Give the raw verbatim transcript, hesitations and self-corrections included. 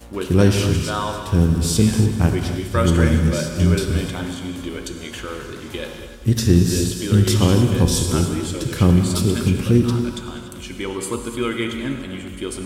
Chelation turn the simple act of awareness into. It is entirely possible to come to a complete. You should be able to slip the feeler gauge in, and you should feel some